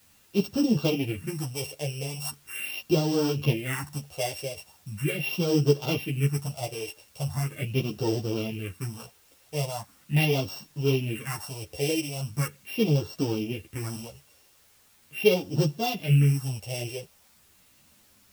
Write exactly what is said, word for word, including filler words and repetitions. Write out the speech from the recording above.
It's pretty incredible to think of this immense, stellar galactic process just so that our significant others can have a bit of gold around their finger. Well, uh, my life's ring is actually palladium, but similar story with palladium. So, with that amazing tangent,